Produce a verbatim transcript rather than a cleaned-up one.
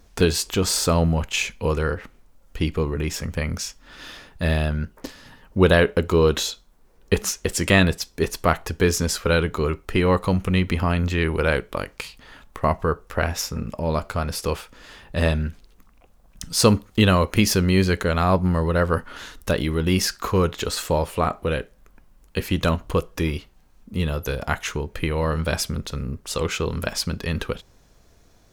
there's just so much other people releasing things um without a good it's it's again it's it's back to business, without a good P R company behind you, without like proper press and all that kind of stuff. Um some you know a piece of music or an album or whatever that you release could just fall flat without, if you don't put the you know the actual P R investment and social investment into it.